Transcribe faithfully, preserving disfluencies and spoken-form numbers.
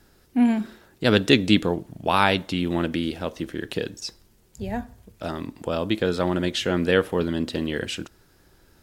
Mm-hmm. Yeah, but dig deeper. Why do you want to be healthy for your kids? Yeah. Um, well, because I want to make sure I'm there for them in ten years.